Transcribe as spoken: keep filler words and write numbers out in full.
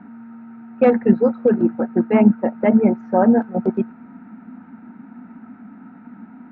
Quelques autres livres de Bengt Danielsson ont été publiés.